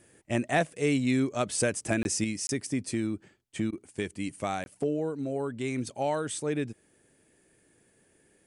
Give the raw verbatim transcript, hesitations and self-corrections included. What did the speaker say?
And F A U upsets Tennessee sixty-two to fifty-five. Four more games are slated.